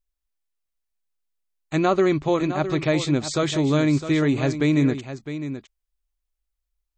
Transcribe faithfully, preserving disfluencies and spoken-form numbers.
Another important application of social learning theory has been in the